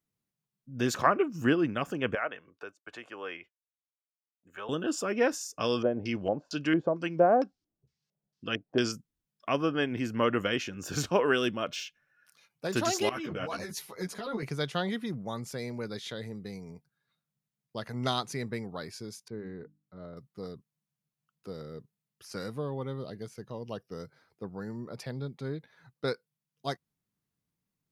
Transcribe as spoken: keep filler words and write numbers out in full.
there's kind of really nothing about him that's particularly villainous, I guess, other than he wants to do something bad. Like, there's, other than his motivations, there's not really much they to try dislike and give you about one, him. It's, it's kind of weird, because they try and give you one scene where they show him being, like, a Nazi and being racist to uh, the the server or whatever, I guess they're called, like, the, the room attendant dude. But, like,